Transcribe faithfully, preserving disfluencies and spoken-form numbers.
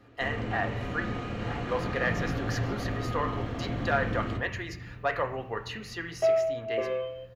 and ad-free. You also get access to exclusive historical deep dive documentaries like our World War Two series, sixteen days